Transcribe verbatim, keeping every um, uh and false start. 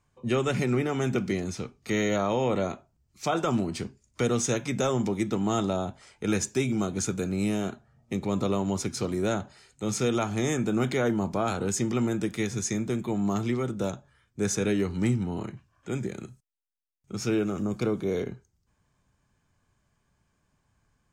Yo de, genuinamente pienso que ahora falta mucho, pero se ha quitado un poquito más la, el estigma que se tenía en cuanto a la homosexualidad. Entonces la gente, no es que hay más pájaros, es simplemente que se sienten con más libertad de ser ellos mismos hoy. ¿Tú entiendes? Entonces yo no, no creo que...